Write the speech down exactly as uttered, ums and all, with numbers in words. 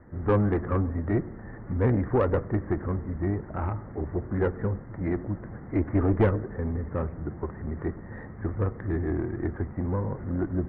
donne les grandes idées, mais il faut adapter ces grandes idées à, aux populations qui écoutent et qui regardent un message de proximité. C'est pour ça que, effectivement, le, le